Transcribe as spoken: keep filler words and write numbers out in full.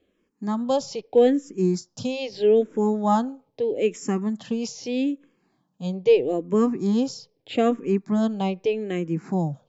Number sequence is T zero four one two eight seven three C and date of birth is twelve April nineteen ninety four.